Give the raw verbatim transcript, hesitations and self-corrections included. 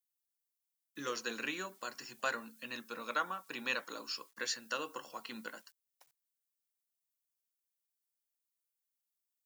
Los del Río participaron en el programa Primer Aplauso, presentado por Joaquín Prat.